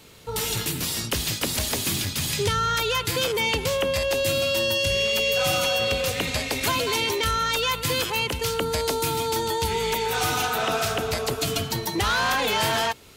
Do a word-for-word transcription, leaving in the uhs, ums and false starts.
नायक नहीं खलनायक है तू। नायक